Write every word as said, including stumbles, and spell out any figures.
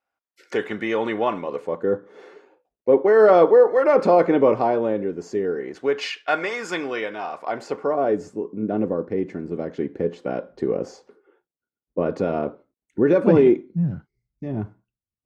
There can be only one, motherfucker. But we're uh, we're we're not talking about Highlander the series, which, amazingly enough, I'm surprised none of our patrons have actually pitched that to us. But uh, we're definitely, Wait, yeah, yeah.